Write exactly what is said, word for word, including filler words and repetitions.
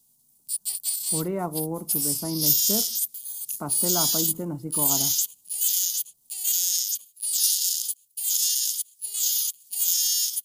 Orea gogortu bezain laster, pastela apaintzen hasiko gara.